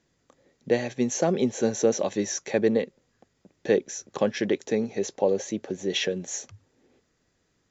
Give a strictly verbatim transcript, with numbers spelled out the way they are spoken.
there have been some instances of his cabinet picks contradicting his policy positions